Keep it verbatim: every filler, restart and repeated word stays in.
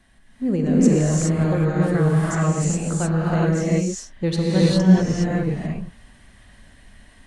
Really, those are the clever, clever things. There's a limit to everything.